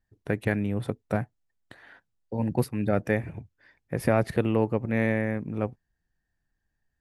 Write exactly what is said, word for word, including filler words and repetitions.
सकता है, क्या नहीं हो सकता है। तो उनको समझाते हैं। ऐसे आजकल लोग अपने मतलब